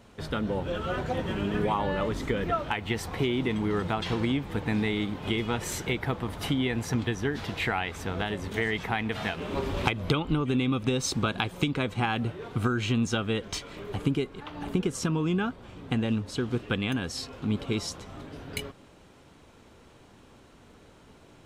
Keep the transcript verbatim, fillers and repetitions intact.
Istanbul. Wow, that was good. I just paid and we were about to leave, but then they gave us a cup of tea and some dessert to try, so that is very kind of them. I don't know the name of this, but I think I've had versions of it. I think it I think it's semolina and then served with bananas. Let me taste.